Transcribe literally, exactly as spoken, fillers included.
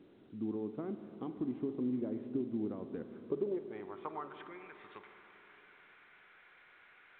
do it all the time. I'm pretty sure some of you guys still do it out there. But do me a favor, somewhere on the screen, this is a